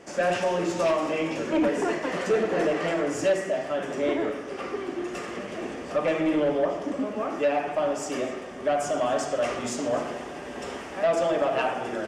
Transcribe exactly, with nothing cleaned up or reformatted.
especially strong nature, because typically they can't resist that kind of behavior. Okay, we need a little more. A little more? Yeah, I can finally see it. We got some ice, but I can use some more. That was only about half a liter.